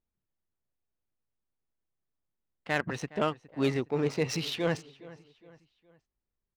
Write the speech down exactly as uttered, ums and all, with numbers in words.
Cara, pra você ter uma coisa, eu comecei a assistir umas